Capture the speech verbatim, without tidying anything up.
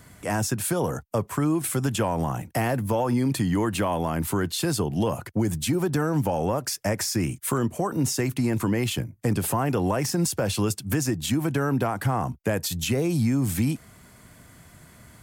acid filler, approved for the jawline. Add volume to your jawline for a chiseled look with Juvederm Volux X C. For important safety information and to find a licensed specialist, visit juvederm dot com. That's J U V